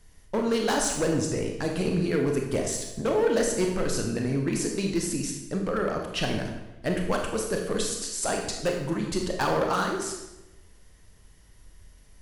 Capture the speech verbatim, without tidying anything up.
Only last Wednesday, I came here with a guest, no less a person than a recently deceased Emperor of China. And what was the first sight that greeted our eyes?